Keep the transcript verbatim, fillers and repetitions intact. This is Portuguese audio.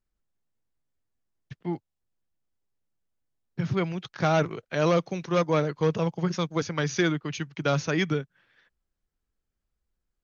Tipo, perfume é muito caro. Ela comprou agora, quando eu tava conversando com você mais cedo, que eu tive que dar a saída.